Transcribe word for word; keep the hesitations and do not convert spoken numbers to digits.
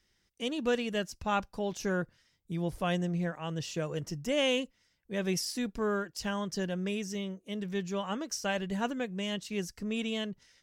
Anybody that's pop culture, you will find them here on the show. And today, we have a super talented, amazing individual. I'm excited. Heather McMahon, she is a comedian.